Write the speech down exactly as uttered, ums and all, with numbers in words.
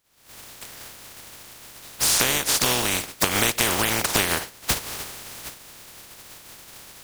Say it slowly, but make it ring clear.